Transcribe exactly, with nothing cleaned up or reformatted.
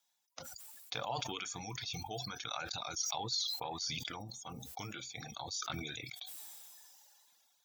Der Ort wurde vermutlich im Hochmittelalter als Ausbausiedlung von Gundelfingen aus angelegt.